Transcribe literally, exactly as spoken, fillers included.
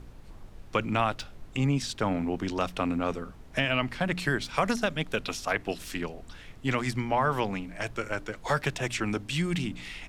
but not any stone will be left on another. And I'm kind of curious, how does that make that disciple feel? You know, he's marveling at the at the architecture and the beauty,